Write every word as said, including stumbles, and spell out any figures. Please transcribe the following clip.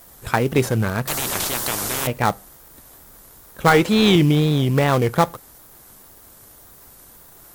ไขปริศนาคดีอาชญากรรมได้ครับใครที่มีแมวเนี่ยครับ